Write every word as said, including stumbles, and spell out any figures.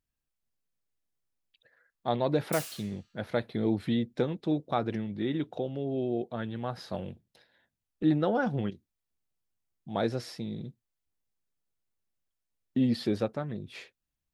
Anoda é fraquinho, é fraquinho. Eu vi tanto o quadrinho dele como a animação. Ele não é ruim, mas assim, isso, exatamente.